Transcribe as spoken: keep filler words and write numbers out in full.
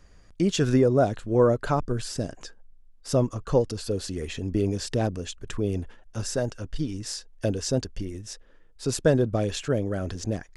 Each of the elect wore a copper cent, some occult association being established between a cent apiece and a centipede's, suspended by a string round his neck.